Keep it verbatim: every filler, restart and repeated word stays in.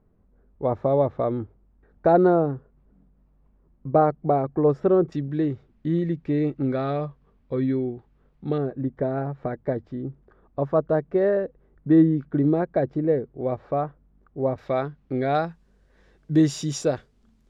wafa wafam kana baklɔsɔ̃ tible ihilike nga oyo ma lika fakaci ɔfatakɛ beyi klima kaci lɛ wafa wafa nga besisa